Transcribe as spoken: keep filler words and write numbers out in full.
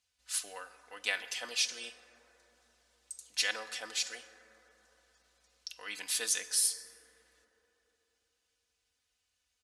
for organic chemistry, general chemistry, or even physics.